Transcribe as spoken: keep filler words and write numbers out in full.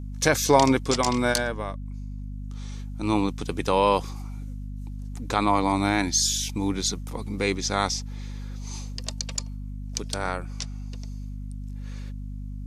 Teflon they put on there, but I normally put a bit of oil, gun oil on there, and it's smooth as a fucking baby's ass. Put our